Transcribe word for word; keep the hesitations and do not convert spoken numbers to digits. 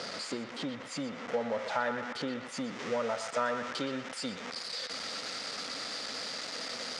Say K T. One more time. K T. One last time. K T.